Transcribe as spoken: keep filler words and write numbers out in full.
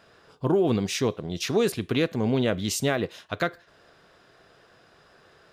ровным счетом ничего, если при этом ему не объясняли, а как